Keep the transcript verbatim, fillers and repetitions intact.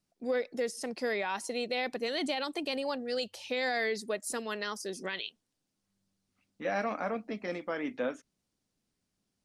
we're, there's some curiosity there. But at the end of the day, I don't think anyone really cares what someone else is running. Yeah, I don't, I don't think anybody does